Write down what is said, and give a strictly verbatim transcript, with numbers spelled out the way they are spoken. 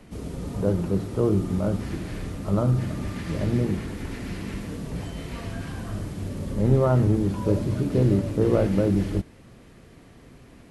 does bestow His mercy along the unnamed. Anyone who is specifically favored by the